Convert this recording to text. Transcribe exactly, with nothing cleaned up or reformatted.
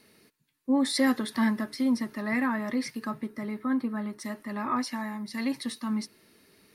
Uus seadus tähendab siinsetele era- ja riskikapitali fondivalitsejatele asjaajamise lihtsustamist.